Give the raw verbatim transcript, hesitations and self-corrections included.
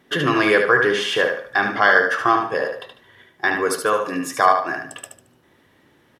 Originally a British ship, Empire Trumpet, and was built in Scotland.